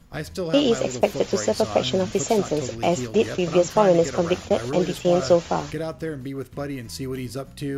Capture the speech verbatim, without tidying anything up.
I still have he is expected to serve a fraction of his sentence, totally as did previous foreigners convicted and detained so far. Get out there and be with Buddy and see what he's up to.